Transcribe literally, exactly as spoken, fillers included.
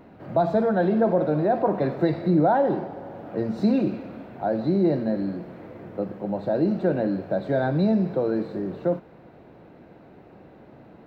Va a ser una linda oportunidad porque el festival en sí, allí en el, como se ha dicho, en el estacionamiento de ese shopping,